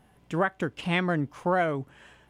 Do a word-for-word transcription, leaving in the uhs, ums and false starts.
Director Cameron Crowe